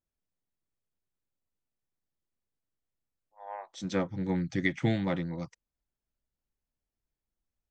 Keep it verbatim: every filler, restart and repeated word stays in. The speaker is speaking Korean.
아, 진짜 방금 되게 좋은 말인 것 같아.